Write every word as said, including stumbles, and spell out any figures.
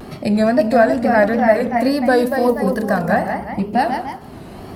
இங்கே வந்து twelve divided by three by four கொடுத்துருக்காங்க. இப்போ